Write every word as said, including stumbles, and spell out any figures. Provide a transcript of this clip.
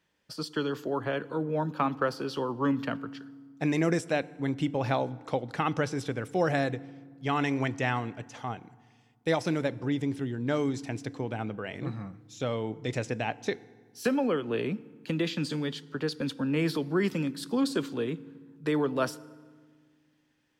to their forehead, or warm compresses or room temperature. And they noticed that when people held cold compresses to their forehead, yawning went down a ton. They also know that breathing through your nose tends to cool down the brain, mm-hmm. so they tested that too. Similarly, conditions in which participants were nasal breathing exclusively, they were less